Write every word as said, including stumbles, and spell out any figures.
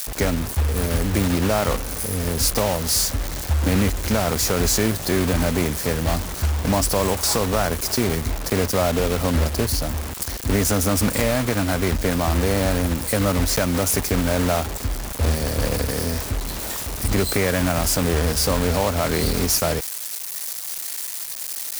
Bilar stals med nycklar och kördes ut ur den här bilfirman. Och man stal också verktyg till ett värde över hundratusen. Det finns en som äger den här bilfirman. Det är en, en av de kändaste kriminella eh, grupperingarna som vi, som vi har här i, i Sverige.